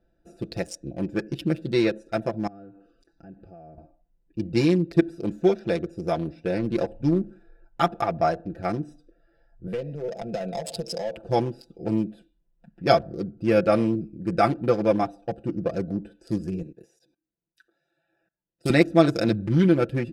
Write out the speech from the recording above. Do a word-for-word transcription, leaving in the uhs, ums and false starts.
zu testen. Und ich möchte dir jetzt einfach mal ein paar Ideen, Tipps und Vorschläge zusammenstellen, die auch du abarbeiten kannst, wenn du an deinen Auftrittsort kommst und ja, dir dann Gedanken darüber machst, ob du überall gut zu sehen bist. Zunächst mal ist eine Bühne natürlich